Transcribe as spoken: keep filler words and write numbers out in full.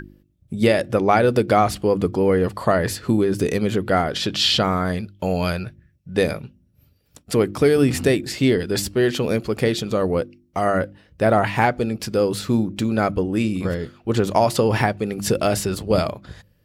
Yet the light of the gospel of the glory of Christ, who is the image of God, should shine on them. So it clearly states here the spiritual implications are what are that are happening to those who do not believe, right. which is also happening to us as well.